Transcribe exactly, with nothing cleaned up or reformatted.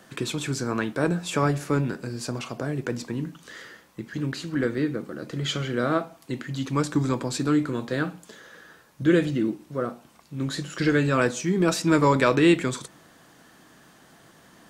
Question si vous avez un iPad. Sur iPhone, euh, ça marchera pas, elle n'est pas disponible. Et puis donc si vous l'avez, bah voilà, téléchargez-la. Et puis dites-moi ce que vous en pensez dans les commentaires de la vidéo. Voilà. Donc c'est tout ce que j'avais à dire là-dessus. Merci de m'avoir regardé et puis on se retrouve.